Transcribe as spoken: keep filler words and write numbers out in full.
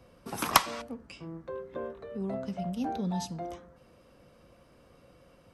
이렇게 이렇게 생긴 도넛입니다.